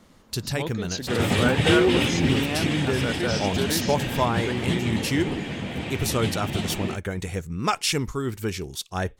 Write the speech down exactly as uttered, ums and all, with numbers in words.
to take Smoking a minute to right there. You've tuned in on Spotify and YouTube. Episodes after this one are going to have much improved visuals. I